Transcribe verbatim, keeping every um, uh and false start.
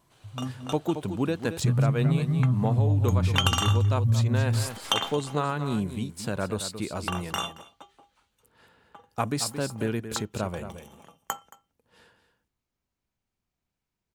Pokud budete připraveni, mohou do vašeho života přinést o poznání více radosti a změny. Abyste byli připraveni.